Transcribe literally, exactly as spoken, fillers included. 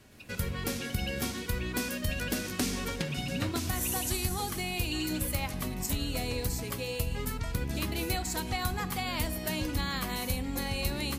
Numa festa de rodeio, certo dia eu cheguei, quebrei meu chapéu na testa e na arena eu entrei.